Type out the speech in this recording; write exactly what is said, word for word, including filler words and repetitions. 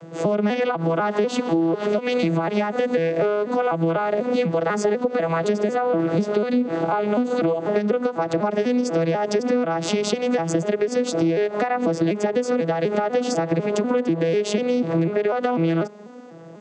Forme elaborate și cu domenii variate de uh, colaborare. E important să recuperăm aceste zaururi istoric al nostru, pentru că face parte din istoria acestui oraș și ieșenii de astăzi trebuie să știe care a fost lecția de solidaritate și sacrificiu plătit de ieșenii în perioada o mie nouă sute